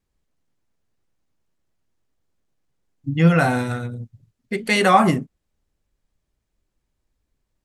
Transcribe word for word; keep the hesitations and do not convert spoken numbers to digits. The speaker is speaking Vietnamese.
Như là cái cây đó thì